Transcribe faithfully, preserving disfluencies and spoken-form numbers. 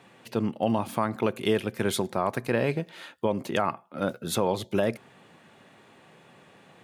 een onafhankelijk, eerlijk resultaat te krijgen. Want ja, uh, zoals blijkt,